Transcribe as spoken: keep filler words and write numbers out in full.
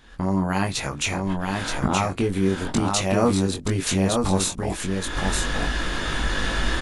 Alright, Ojo, alright, Ojo. I'll give you the details as briefly as possible.